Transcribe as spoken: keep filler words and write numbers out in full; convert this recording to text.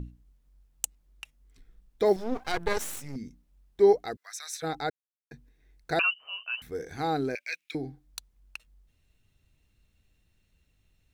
Tɔʋu aɖe si to agbasasra aɖe ka eve hã le eto.